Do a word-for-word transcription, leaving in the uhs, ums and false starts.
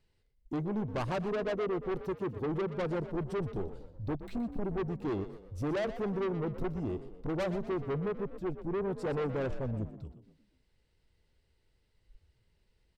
এগুলি বাহাদুরাবাদের উপর থেকে ভৈরব বাজার পর্যন্ত দক্ষিণ পূর্ব দিকে জেলার কেন্দ্রের মধ্য দিয়ে প্রবাহিত ব্রহ্মপুত্রের পুরনো চ্যানেল দ্বারা সংযুক্ত।